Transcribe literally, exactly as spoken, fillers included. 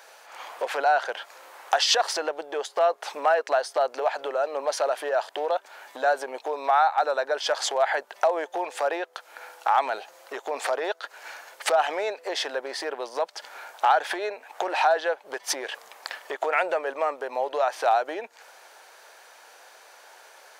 وفي الآخر الشخص اللي بده يصطاد ما يطلع يصطاد لوحده، لأنه المسألة فيها خطورة. لازم يكون معه على الأقل شخص واحد، أو يكون فريق عمل، يكون فريق فاهمين إيش اللي بيصير بالضبط، عارفين كل حاجة بتصير، يكون عندهم إلمام بموضوع الثعابين.